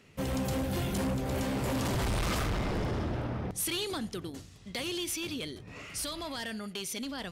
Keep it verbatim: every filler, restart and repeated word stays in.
శ్రీమంతుడు daily serial సోమవారం నుండి శనివారం